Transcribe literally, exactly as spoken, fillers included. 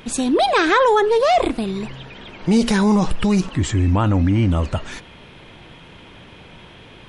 Se minä haluan jo järvelle. Mikä unohtui? Kysyi Manu Miinalta.